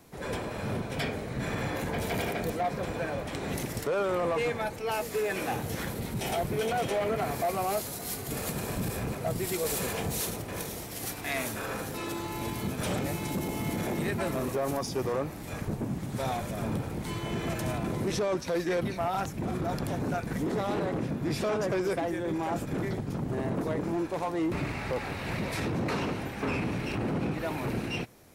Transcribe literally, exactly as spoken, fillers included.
মাছ দিবেন না দিবেন না গোয়াবে না পাবলা মাছ আর দিদি কত চার মাছ ধরেন বিশাল সাইজের মাছ বিশাল সাইজের মাছ কয়েক মন তো হবেই